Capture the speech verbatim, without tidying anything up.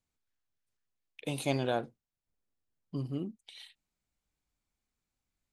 En general. Ujú.